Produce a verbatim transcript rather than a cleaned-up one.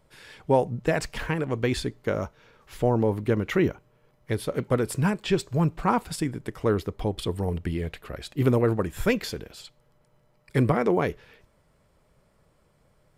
Well, that's kind of a basic uh, form of gematria. And so, but it's not just one prophecy that declares the popes of Rome to be Antichrist, even though everybody thinks it is. And by the way,